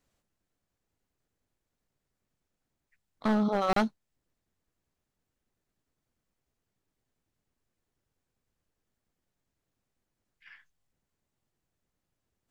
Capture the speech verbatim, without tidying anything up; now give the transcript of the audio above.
อ่าฮะ